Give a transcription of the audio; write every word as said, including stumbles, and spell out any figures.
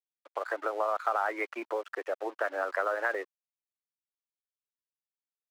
Por ejemplo, en Guadalajara hay equipos que se apuntan en Alcalá de Henares